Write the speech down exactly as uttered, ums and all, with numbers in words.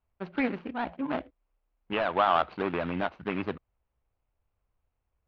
was previously right, you read. Yeah, wow, absolutely. I mean, that's the thing. He said,